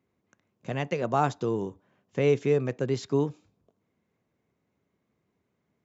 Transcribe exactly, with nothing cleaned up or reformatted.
Can I take a bus to Fairfield Methodist School?